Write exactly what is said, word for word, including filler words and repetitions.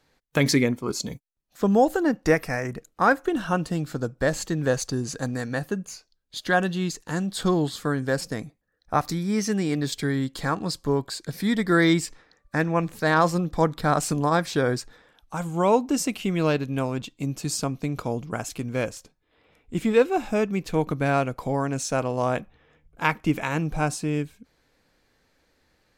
Thanks again for listening. For more than a decade, I've been hunting for the best investors and their methods, strategies, and tools for investing. After years in the industry, countless books, a few degrees, and one thousand podcasts and live shows, I've rolled this accumulated knowledge into something called Rask Invest. If you've ever heard me talk about a core and a satellite, active and passive,